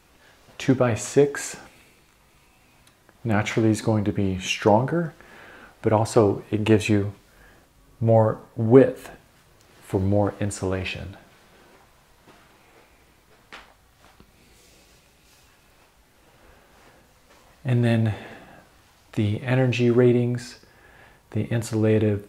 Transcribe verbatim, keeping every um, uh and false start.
two by six naturally is going to be stronger, but also it gives you more width for more insulation. And then the energy ratings, the insulative